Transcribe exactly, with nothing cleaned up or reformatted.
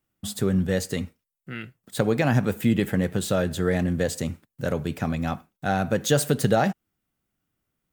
to investing. Mm. So we're going to have a few different episodes around investing that'll be coming up. Uh, but just for today,